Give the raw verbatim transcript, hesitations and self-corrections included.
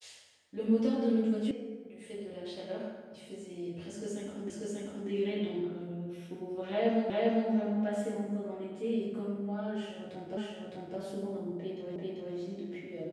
Le moteur de notre voiture, du fait de la chaleur, il faisait presque cinquante degrés, donc il euh, faut vraiment, vraiment, vraiment passer encore dans l'été. Et comme moi, je ne retourne pas, je retourne pas souvent dans mon pays d'origine depuis. Euh,